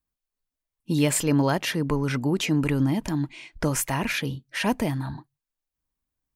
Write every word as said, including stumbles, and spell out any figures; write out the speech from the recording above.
Если младший был жгучим брюнетом, то старший — шатеном.